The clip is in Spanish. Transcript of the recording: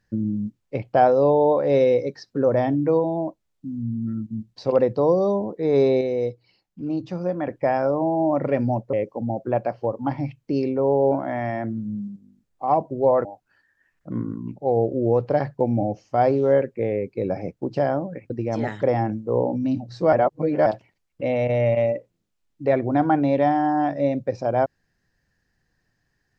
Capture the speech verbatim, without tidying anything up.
Mm, He estado eh, explorando mm, sobre todo eh, nichos de mercado remoto, eh, como plataformas estilo em, Upwork mm, o, u otras como Fiverr que, que las he escuchado, eh, digamos, Ya. creando mis usuarios. Voy a, eh, de alguna manera eh, empezar a